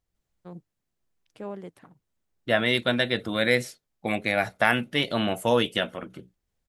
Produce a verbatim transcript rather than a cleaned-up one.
No, qué boleta. Ya me di cuenta que tú eres como que bastante homofóbica, porque